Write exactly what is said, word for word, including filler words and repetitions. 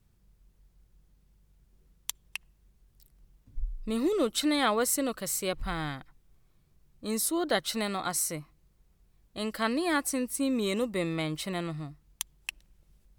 Mihunu twene a wasi no kɛseɛ paa. Nsuo da twene no ase. Nkanea tenten mmienu bemmɛn twene no ho.